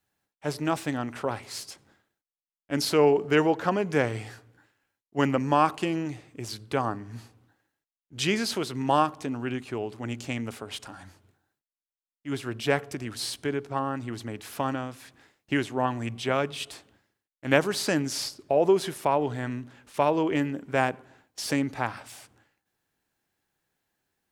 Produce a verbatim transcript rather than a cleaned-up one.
has nothing on Christ. And so there will come a day when the mocking is done. Jesus was mocked and ridiculed when he came the first time. He was rejected, he was spit upon, he was made fun of, he was wrongly judged. And ever since, all those who follow him follow in that same path.